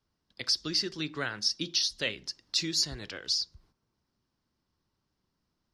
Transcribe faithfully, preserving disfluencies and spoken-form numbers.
Explicitly grants each state two senators.